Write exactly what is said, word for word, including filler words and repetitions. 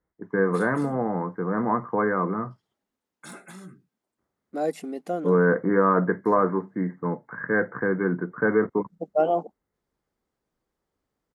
C'était vraiment, c'est vraiment incroyable, hein. Bah, tu m'étonnes. Hein. Ouais, il y a des plages aussi, qui sont très très belles, de très belles plages. Oh, bah non.